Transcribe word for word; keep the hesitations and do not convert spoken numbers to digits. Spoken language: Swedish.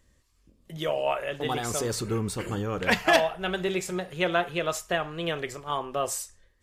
Ja, det om man liksom... ens är så dum så att man gör det. Ja, nej men det är liksom hela, hela stämningen liksom andas